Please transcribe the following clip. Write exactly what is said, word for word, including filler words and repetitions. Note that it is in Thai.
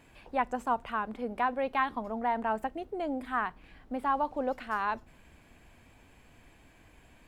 อยากจะสอบถามถึงการบริการของโรงแรมเราสักนิดนึงค่ะไม่ทราบว่าคุณลูกค้า